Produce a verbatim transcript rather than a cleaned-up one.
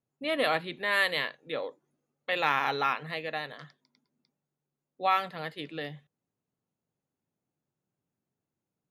เนี่ยเดี๋ยวอาทิตย์หน้าเนี่ยเดี๋ยวไปลาร้านให้ก็ได้นะว่างทั้งอาทิตย์เลย